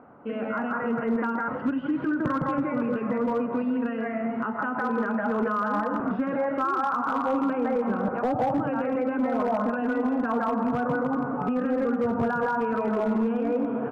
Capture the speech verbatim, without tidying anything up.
a reprezentat sfârșitul procesului de constituire a statului național, jertfa a fost imensă. opt sute de mii de morți, răniți au dispărut din rândul populației României,